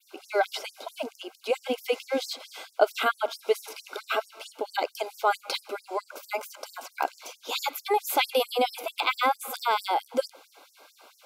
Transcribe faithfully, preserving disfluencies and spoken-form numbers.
you're actually plumbing deep. Do you have any figures of how much the business can grow, how many people that can find temporary work thanks to TaskRabbit? Yeah, it's been exciting. You know, I think as uh, the